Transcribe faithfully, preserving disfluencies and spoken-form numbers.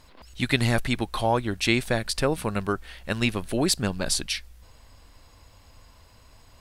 You can have people call your J FAX telephone number and leave a voicemail message.